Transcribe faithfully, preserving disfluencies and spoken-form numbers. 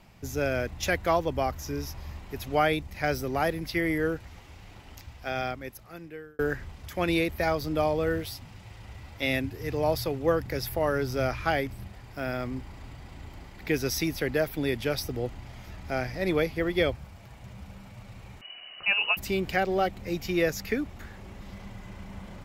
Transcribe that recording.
Uh, check all the boxes. It's white, has the light interior. Um, it's under twenty-eight thousand dollars, and it'll also work as far as uh, height, um, because the seats are definitely adjustable. Uh, anyway, here we go. eighteen Cadillac A T S Coupe.